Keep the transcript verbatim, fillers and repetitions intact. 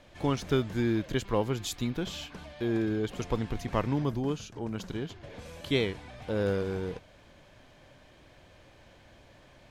consta de três provas distintas. Uh, as pessoas podem participar numa, duas ou nas três, que é uh,